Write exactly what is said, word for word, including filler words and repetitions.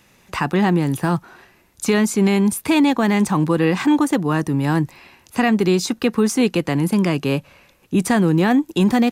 답을 하면서 지연 씨는 스탠에 관한 정보를 한 곳에 모아두면 사람들이 쉽게 볼 수 있겠다는 생각에 이천오 년 인터넷